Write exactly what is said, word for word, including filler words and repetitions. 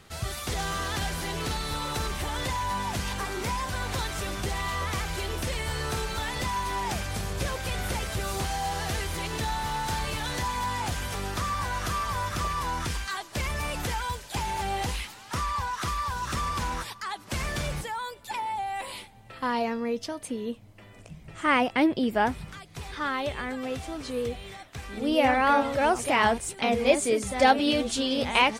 Hi, I'm Rachel T. Hi, I'm Eva. Hi, I'm Rachel G. We are all Girl Scouts, and this is W G X